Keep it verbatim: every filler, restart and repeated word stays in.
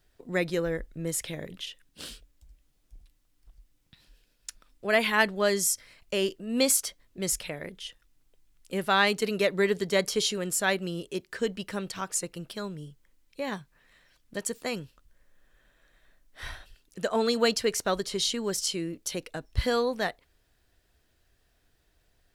regular miscarriage. What I had was a missed miscarriage. If I didn't get rid of the dead tissue inside me, it could become toxic and kill me. Yeah, that's a thing. The only way to expel the tissue was to take a pill that